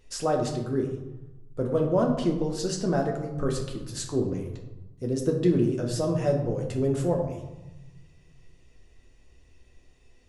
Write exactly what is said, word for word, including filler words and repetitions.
slightest degree, but when one pupil systematically persecutes a schoolmate, it is the duty of some head boy to inform me.